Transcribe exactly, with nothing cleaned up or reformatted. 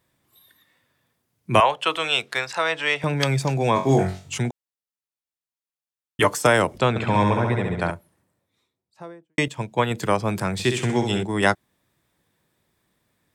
마오쩌둥이 이끈 사회주의 혁명이 성공하고 중국 역사에 없던 경험을 하게 됩니다. 사회주의 정권이 들어선 당시 중국 인구 약